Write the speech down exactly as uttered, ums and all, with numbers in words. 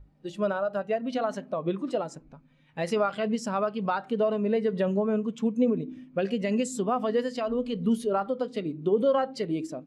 दुश्मन आ रहा तो हथियार भी चला सकता हो, बिल्कुल चला सकता। ऐसे वाक़यात भी सहाबा की बात के दौर में मिले जब जंगों में उनको छूट नहीं मिली, बल्कि जंगें सुबह फजर से चालू हो कि दूसरी रातों तक चली, दो दो रात चली एक साथ।